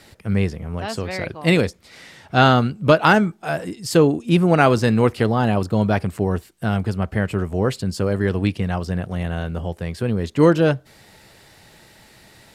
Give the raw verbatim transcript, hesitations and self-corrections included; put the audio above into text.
amazing. I'm like That's so excited. Cool. Anyways, um, but I'm, uh, so even when I was in North Carolina, I was going back and forth um, because my parents were divorced. And so every other weekend I was in Atlanta and the whole thing. So anyways, Georgia,